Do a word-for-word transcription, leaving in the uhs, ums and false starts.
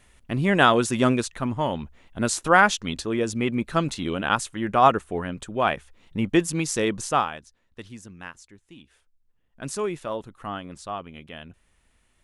And here now is the youngest come home, and has thrashed me till he has made me come to you and ask for your daughter for him to wife, and he bids me say besides that he's a master thief. And so he fell to crying and sobbing again.